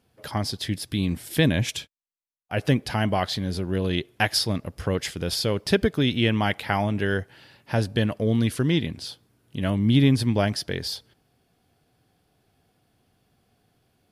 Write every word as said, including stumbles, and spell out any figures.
constitutes being finished, I think time boxing is a really excellent approach for this. So typically, Ian, my calendar has been only for meetings, you know, meetings in blank space.